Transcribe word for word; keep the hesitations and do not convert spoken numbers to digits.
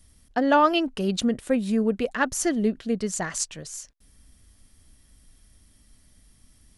A long engagement for you would be absolutely disastrous.